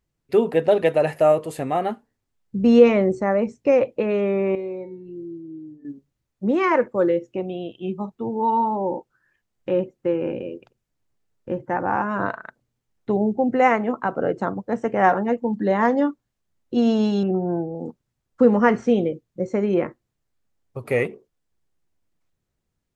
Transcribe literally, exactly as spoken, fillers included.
¿Tú qué tal? ¿Qué tal ha estado tu semana? Bien, sabes que el miércoles que mi hijo estuvo, este, estaba, tuvo un cumpleaños, aprovechamos que se quedaba en el cumpleaños y mm, fuimos al cine ese día. Ok.